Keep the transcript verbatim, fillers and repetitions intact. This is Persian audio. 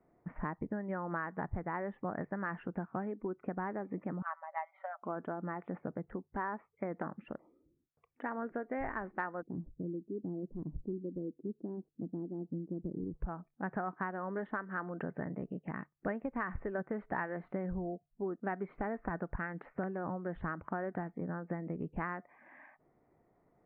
مذهبی دنیا اومد و پدرش واعظ مشروطه خواهی بود که بعد از اینکه محمد علی شاه قاجار مجلس رو به توپ بست اعدام شد. جمالزاده از دوازده سالگی برای تحصیل به بلژیک رفت و بعد از اونجا به اروپا و تا آخر عمرش هم همونجا زندگی کرد. با اینکه تحصیلاتش در رشته حقوق بود و بیشتر صد و پنج سال عمرش هم خارج از ایران زندگی کرد،